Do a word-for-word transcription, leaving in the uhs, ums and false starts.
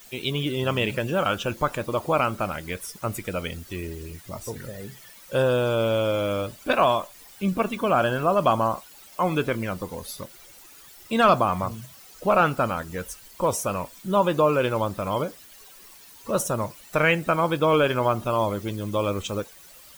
in, in America in generale c'è il pacchetto da quaranta nuggets anziché da venti classico. Okay. Eh, però in particolare nell'Alabama ha un determinato costo. In Alabama mm. quaranta nuggets costano nove dollari e novantanove, costano trentanove dollari e novantanove, quindi un dollaro